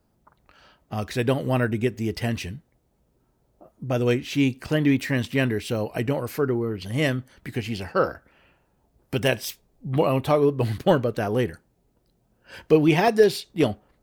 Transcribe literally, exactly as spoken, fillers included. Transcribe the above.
because uh, I don't want her to get the attention. By the way, she claimed to be transgender, so I don't refer to her as a him because she's a her. But that's more, I'll talk a little bit more about that later. But we had this, you know,